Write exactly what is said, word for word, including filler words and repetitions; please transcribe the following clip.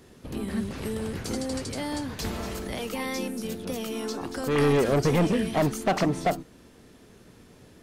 Wait, wait, one second. I'm stuck, I'm stuck.